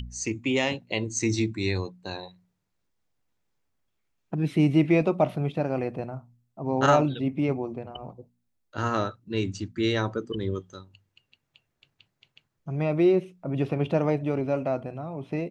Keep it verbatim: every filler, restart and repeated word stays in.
CPI and CGPA होता है। अभी सीजीपीए तो पर सेमेस्टर का लेते हैं ना, अब हाँ ओवरऑल मतलब, जीपीए बोलते हैं ना। हाँ नहीं जीपीए यहाँ पे तो नहीं होता। हमें अभी अभी जो सेमेस्टर वाइज जो रिजल्ट आते हैं ना, उसे